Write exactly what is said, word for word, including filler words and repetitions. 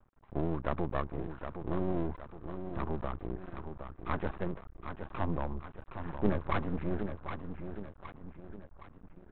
Ooh, double buggies. Double Ooh, double buggies. Double buggies. I just think, I just condoms. I just condoms. You know, why didn't you? You know, why didn't you? You know, why didn't you? You know, why didn't you?